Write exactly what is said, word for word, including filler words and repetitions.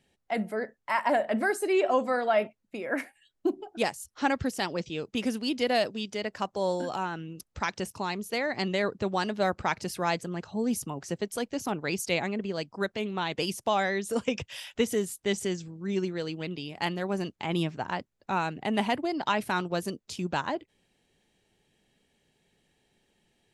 adver- a- adversity over like fear. Yes, one hundred percent with you, because we did a we did a couple um practice climbs there, and they're the one of our practice rides, I'm like, holy smokes, if it's like this on race day, I'm gonna be like gripping my base bars, like this is this is really really windy, and there wasn't any of that. Um and the headwind I found wasn't too bad.